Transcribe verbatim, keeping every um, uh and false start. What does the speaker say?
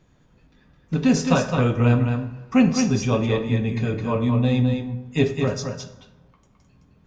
The disk-type program prints the Joliet Unicode volume name if present.